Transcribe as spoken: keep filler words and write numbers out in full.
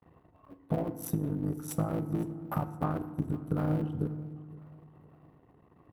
pode ser anexado à parte de trás da